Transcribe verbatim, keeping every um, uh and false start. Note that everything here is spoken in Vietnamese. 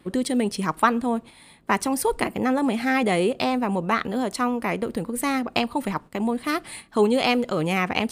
đầu tư cho mình chỉ học văn thôi. Và trong suốt cả cái năm lớp mười hai đấy, em và một bạn nữa ở trong cái đội tuyển quốc gia, em không phải học cái môn khác. Hầu như em ở nhà và em